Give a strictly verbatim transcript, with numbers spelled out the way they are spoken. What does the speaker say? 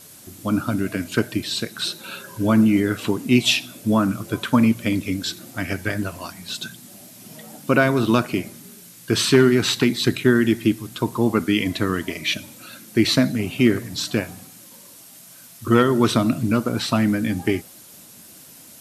one hundred fifty-six, one year for each one of the twenty paintings I had vandalized. But I was lucky. The Syria state security people took over the interrogation. They sent me here instead. Greer was on another assignment in Beirut.